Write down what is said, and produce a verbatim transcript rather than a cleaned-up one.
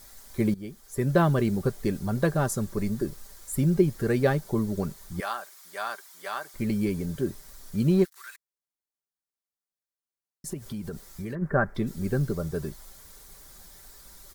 கிளியே செந்தாமரை முகத்தில் மந்தகாசம் புரிந்து சிந்தை திரையாய்க் கொள்வோன் யார் யார் யார் கிளியே என்று இனிய குரல் இசைக்கீதம் இளங்காற்றில் மிதந்து வந்தது.